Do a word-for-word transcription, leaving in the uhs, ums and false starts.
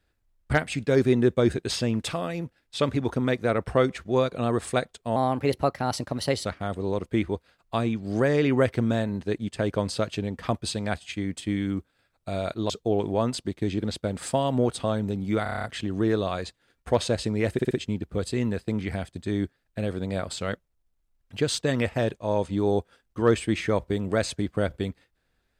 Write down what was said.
Perhaps you dove into both at the same time. Some people can make that approach work, and I reflect on, on previous podcasts and conversations I have with a lot of people. I rarely recommend that you take on such an encompassing attitude to uh, loss all at once, because you're going to spend far more time than you actually realize processing the effort that you need to put in, the things you have to do, and everything else, right? Just staying ahead of your grocery shopping, recipe prepping,